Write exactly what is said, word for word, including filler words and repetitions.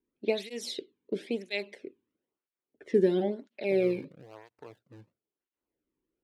E às vezes o feedback que te dão é